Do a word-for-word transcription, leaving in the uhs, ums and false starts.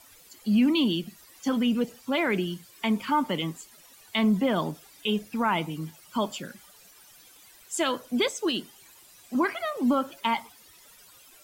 you need to lead with clarity and confidence and build a thriving culture. So this week, we're going to look at